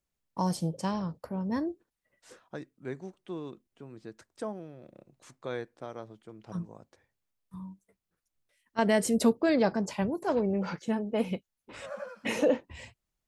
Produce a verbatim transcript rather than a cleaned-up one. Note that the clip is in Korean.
아, 진짜? 그러면, 아니, 외국도 좀 이제 특정 국가에 따라서 좀 어, 다른 것 같아. 어. 아, 내가 지금 접근을 약간 잘못하고 있는 것 같긴 한데.